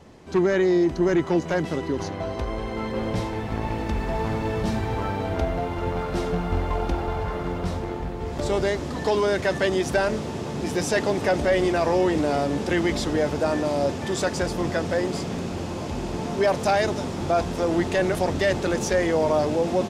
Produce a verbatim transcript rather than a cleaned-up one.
To very, to very cold temperatures. So the cold weather campaign is done. It's the second campaign in a row. In um, three weeks we have done uh, two successful campaigns. We are tired, but uh, we can forget, let's say, or uh, what